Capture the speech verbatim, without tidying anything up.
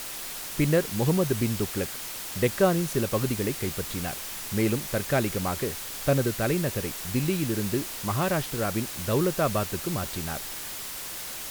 பின்னர் முஹம்மது பின் துக்ளக் டெக்காணின் சில பகுதிகளை கைப்பற்றினார், மேலும் தற்காலிகமாக தனது தலைநகரை தில்லியிலிருந்து மகாராஷ்டிராவின் தௌலதாபாத்துக்கு மாற்றினார்.